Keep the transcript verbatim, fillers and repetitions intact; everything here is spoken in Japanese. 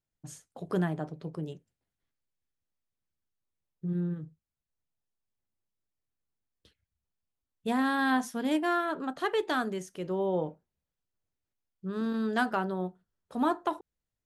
す。国内だと特に。うん。いやー、それが、まあ、食べたんですけど、うーん、なんかあの、泊まった